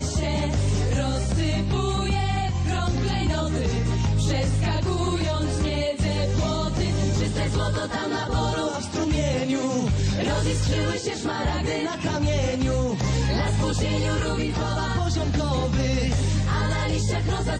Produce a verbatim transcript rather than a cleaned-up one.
się rozsypuje krąg klejnoty, przeskakując między płoty. Czyste złoto tam na polu w strumieniu, roziskrzyły się szmaragdy na kamieniu. Las w płomieniu rubin chowa poziomkowy, a na liściach rosa